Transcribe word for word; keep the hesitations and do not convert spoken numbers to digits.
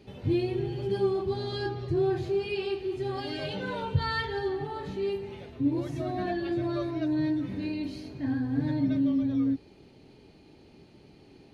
হিন্দু বৌদ্ধ শিখ জৈন পারসী মুসলমান খ্রিস্টান